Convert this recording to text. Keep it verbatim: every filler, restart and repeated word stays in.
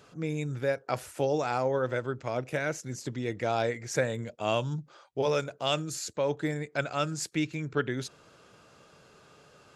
mean that a full hour of every podcast needs to be a guy saying um while an unspoken, an unspeaking producer